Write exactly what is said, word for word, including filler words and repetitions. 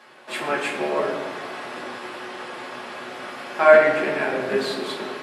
much more hydrogen out of this system.